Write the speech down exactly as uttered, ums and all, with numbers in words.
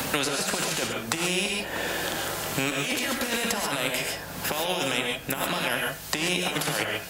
It was a twist of D, major pentatonic, follow with me, not minor, D, I'm sorry,